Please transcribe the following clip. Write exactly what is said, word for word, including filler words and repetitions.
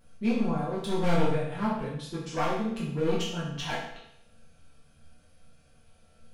Meanwhile, until that event happens, the dragon can rage unchecked.